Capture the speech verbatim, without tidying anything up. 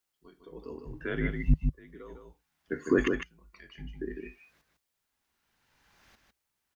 with total integral reflection or catching theory.